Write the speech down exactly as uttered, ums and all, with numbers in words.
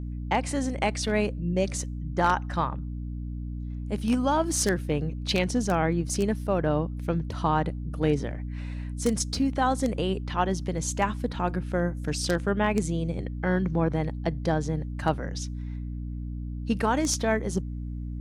X as in X-ray mix dot com. If you love surfing, chances are you've seen a photo from Todd Glazer. Since two thousand eight, Todd has been a staff photographer for Surfer magazine and earned more than a dozen covers. He got his start as a